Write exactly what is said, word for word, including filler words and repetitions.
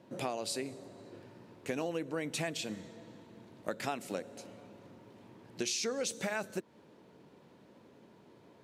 policy can only bring tension or conflict. The surest path to